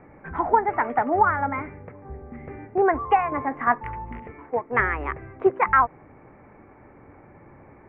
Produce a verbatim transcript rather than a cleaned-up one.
เขาควรจะสั่งแต่เมื่อวานแล้วไหมนี่มันแกล้งกันชัดๆพวกนายอะคิดจะเอา